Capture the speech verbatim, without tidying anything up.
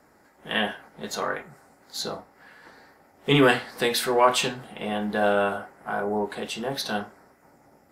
eh, it's alright. So, anyway, thanks for watching, and uh, I will catch you next time.